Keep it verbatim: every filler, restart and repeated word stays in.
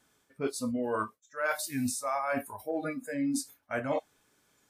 Put some more straps inside for holding things. I don't